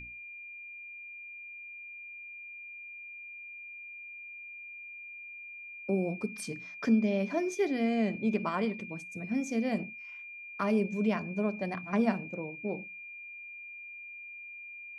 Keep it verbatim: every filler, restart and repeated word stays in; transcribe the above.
오, 그치. 근데 현실은 이게 말이 이렇게 멋있지만 현실은 아예 물이 안 들어올 때는 아예 안 들어오고